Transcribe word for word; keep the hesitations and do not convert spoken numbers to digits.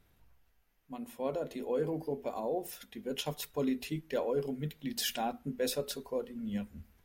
Man fordert die Eurogruppe auf, die Wirtschaftspolitik der Euro-Mitgliedstaaten besser zu koordinieren.